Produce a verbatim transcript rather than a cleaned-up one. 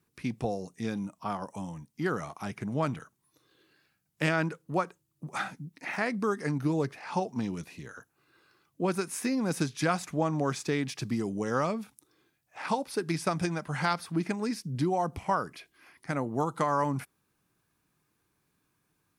people in our own era, I can wonder. And what Hagberg and Gulick helped me with here was that seeing this as just one more stage to be aware of helps it be something that perhaps we can at least do our part, kind of work our own